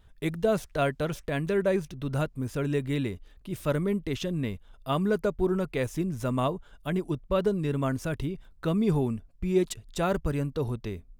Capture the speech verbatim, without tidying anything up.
एकदा स्टार्टर स्टँडर्डाइझ्ड दुधात मिसळले गेले की फर्मेंटेशनने आम्लतापूर्ण कॅसीन जमाव आणि उत्पादन निर्माणसाठी कमी होऊन पीएच चार पर्यंत होते.